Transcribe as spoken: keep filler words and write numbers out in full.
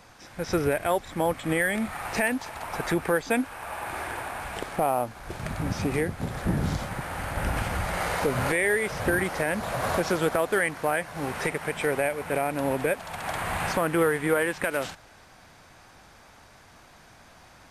This is the Alps Mountaineering tent. It's a two-person. Uh, let me see here. It's a very sturdy tent. This is without the rain fly. We'll take a picture of that with it on in a little bit. Just want to do a review. I just got a